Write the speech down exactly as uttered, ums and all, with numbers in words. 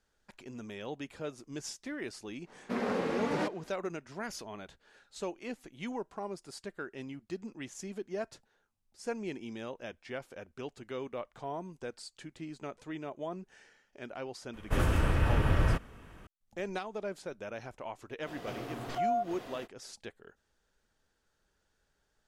in the mail because mysteriously mailed without an address on it. So if you were promised a sticker and you didn't receive it yet, send me an email at jeff at built to go dot com. That's two T's, not three, not one, and I will send it again. And now that I've said that, I have to offer to everybody, if you would like a sticker,